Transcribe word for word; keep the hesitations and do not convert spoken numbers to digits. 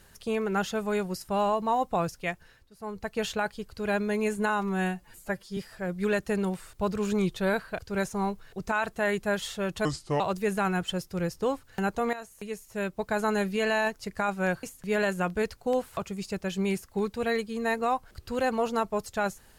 nasze województwo małopolskie. Tu są takie szlaki, które my nie znamy z takich biuletynów podróżniczych, które są utarte i też często odwiedzane przez turystów. Natomiast jest pokazane wiele ciekawych, wiele zabytków, oczywiście też miejsc kultu religijnego, które można podczas